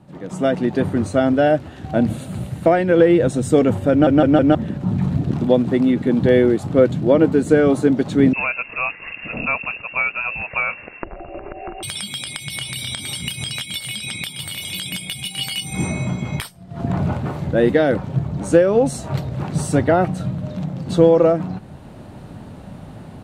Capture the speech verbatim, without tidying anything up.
A slightly different sound there. And finally, as a sort of phenomenon, the one thing you can do is put one of the zills in between. There you go. Zills, Sagat, Tora,